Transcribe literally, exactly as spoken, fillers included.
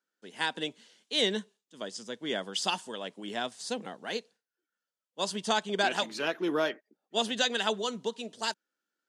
happening in devices like we have, or software like we have, Sonar, right? We'll also be talking about That's how exactly right. We'll also be talking about how one booking platform